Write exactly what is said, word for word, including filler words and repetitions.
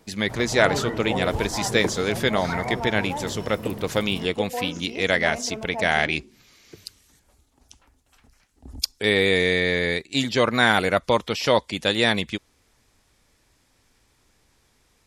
Il turismo ecclesiale sottolinea la persistenza del fenomeno che penalizza soprattutto famiglie con figli e ragazzi precari. Eh, il Giornale, rapporto shock, italiani più